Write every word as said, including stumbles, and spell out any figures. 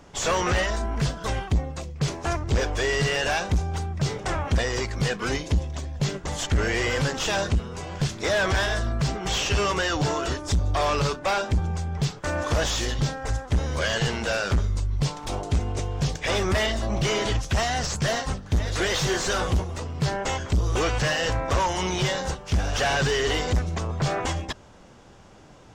So men, whip it out, make me bleed, scream and shout. Yeah man, show me what it's all about. Question when in doubt. Hey man, get it past that pressure zone. Work that bone, yeah, drive it in.